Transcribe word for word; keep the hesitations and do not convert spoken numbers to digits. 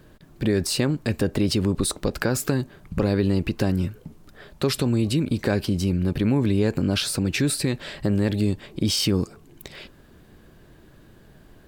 Привет всем, это третий выпуск подкаста «Правильное питание». То, что мы едим и как едим, напрямую влияет на наше самочувствие, энергию и силы.